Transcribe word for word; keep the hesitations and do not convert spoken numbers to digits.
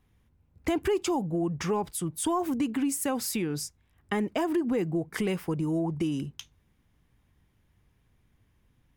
Temperature go drop to twelve degrees Celsius and everywhere go clear for the whole day.